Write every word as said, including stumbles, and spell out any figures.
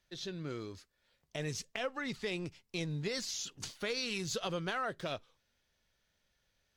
move, and is everything in this phase of America